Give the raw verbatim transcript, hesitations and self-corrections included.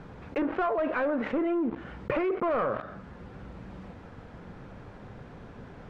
It felt like I was hitting paper.